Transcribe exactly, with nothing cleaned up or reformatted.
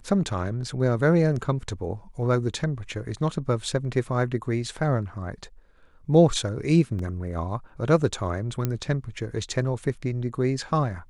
Sometimes we are very uncomfortable although the temperature is not above seventy-five degrees Fahrenheit, more so even than we are at other times when the temperature is ten or fifteen degrees higher.